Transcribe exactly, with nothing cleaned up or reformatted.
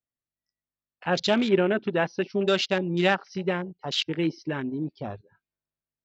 پرچم ایرانو تو دستشون داشتن، میرقصیدن، تشویق ایسلندی میکردن.